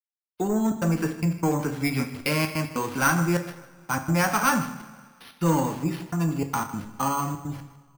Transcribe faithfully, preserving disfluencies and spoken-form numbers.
Und damit das Intro und das Video endlos lang wird, fangen wir einfach an. So, wie fangen wir an? Ähm,